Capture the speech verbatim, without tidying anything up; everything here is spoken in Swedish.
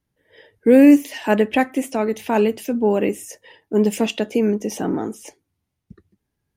Ruth hade praktiskt taget fallit för Boris under första timmen tillsammans.